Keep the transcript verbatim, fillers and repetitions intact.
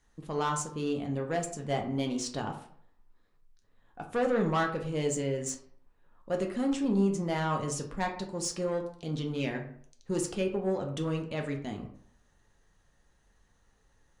philosophy, and the rest of that ninny stuff. A further remark of his is, what the country needs now is a practical, skilled engineer who is capable of doing everything.